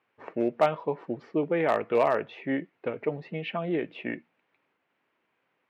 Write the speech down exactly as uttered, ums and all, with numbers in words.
福班和福斯威尔德尔区的中心商业区。